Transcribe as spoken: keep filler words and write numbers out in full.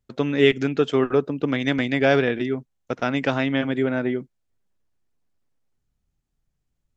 तुम एक दिन तो छोड़ो, तुम तो महीने महीने गायब रह रही हो। पता नहीं कहाँ ही मेमोरी बना रही हो।